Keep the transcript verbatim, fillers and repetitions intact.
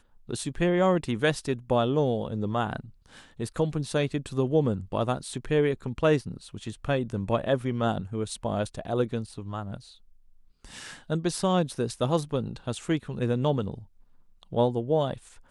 The superiority vested by law in the man is compensated to the woman by that superior complaisance which is paid them by every man who aspires to elegance of manners. And besides this, the husband has frequently the nominal, while the wife